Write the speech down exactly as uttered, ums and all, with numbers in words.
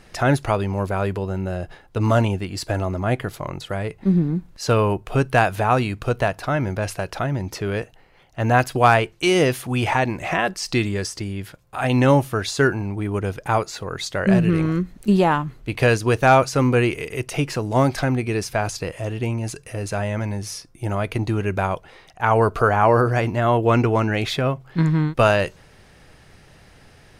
Time's probably more valuable than the, the money that you spend on the microphones, right? Mm-hmm. So put that value, put that time, invest that time into it. And that's why if we hadn't had Studio Steve, I know for certain we would have outsourced our mm-hmm. editing. Yeah. Because without somebody, it takes a long time to get as fast at editing as, as I am. And as, you know, I can do it about hour per hour right now, a one-to-one ratio. Mm-hmm. But